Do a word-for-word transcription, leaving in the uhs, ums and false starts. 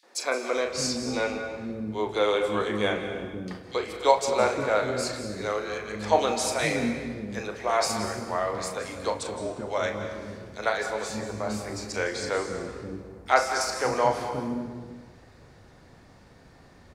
ten minutes and then we'll go over it again. But you've got to let it go. It's, you know, a, a common saying in the plastering world is that you've got to walk away. And that is honestly the best thing to do. So as this is going off,